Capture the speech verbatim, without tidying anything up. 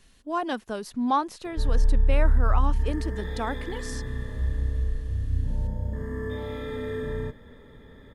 One of those monsters was to bear her off into the darkness?